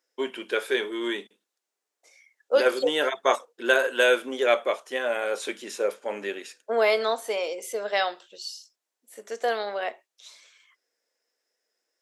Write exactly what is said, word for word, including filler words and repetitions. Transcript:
Oui, tout à fait, oui, oui. Okay. L'avenir appart... La, l'avenir appartient à ceux qui savent prendre des risques. Ouais, non, c'est, c'est vrai en plus. C'est totalement vrai.